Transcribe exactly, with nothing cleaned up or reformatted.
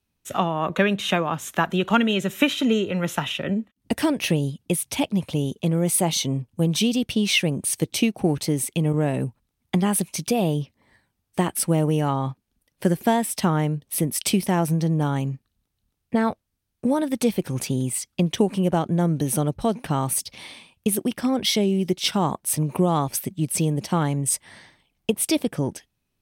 are going to show us that the economy is officially in recession. A country is technically in a recession when G D P shrinks for two quarters in a row. And as of today, that's where we are, for the first time since two thousand nine. Now, one of the difficulties in talking about numbers on a podcast is that we can't show you the charts and graphs that you'd see in the Times. It's difficult